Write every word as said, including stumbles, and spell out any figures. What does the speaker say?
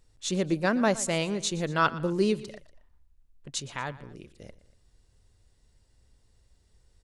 She had begun by saying that she had not believed it, but she had believed it.